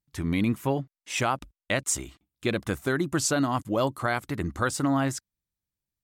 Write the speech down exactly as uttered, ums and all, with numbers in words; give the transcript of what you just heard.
Too meaningful? Shop Etsy. Get up to thirty percent off well-crafted and personalized